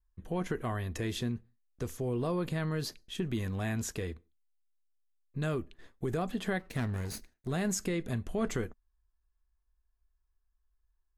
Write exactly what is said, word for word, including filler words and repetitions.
In portrait orientation, the four lower cameras should be in landscape. Note, with Optitrack cameras, landscape and portrait